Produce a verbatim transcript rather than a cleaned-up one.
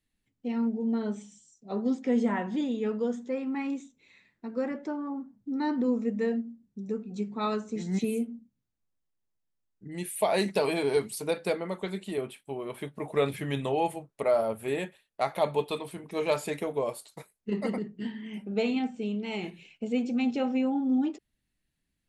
Tem algumas, alguns que eu já vi, eu gostei, mas agora eu tô na dúvida do, de qual Me, assistir. me fa... Então, eu- eu- você deve ter a mesma coisa que eu. Tipo, eu fico procurando filme novo pra ver, acabo botando um filme que eu já sei que eu gosto. Bem assim, né? Recentemente eu vi um muito.